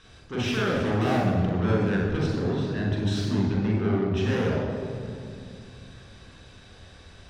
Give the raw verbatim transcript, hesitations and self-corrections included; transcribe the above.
The sheriff allowed them to load their pistols and to sleep in the old jail.